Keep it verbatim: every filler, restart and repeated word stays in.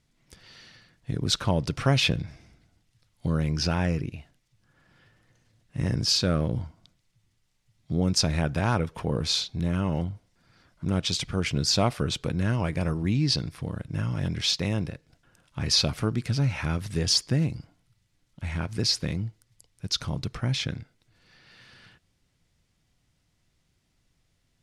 It was called depression or anxiety. And so once I had that, of course, now I'm not just a person who suffers, but now I got a reason for it. Now I understand it. I suffer because I have this thing. I have this thing that's called depression.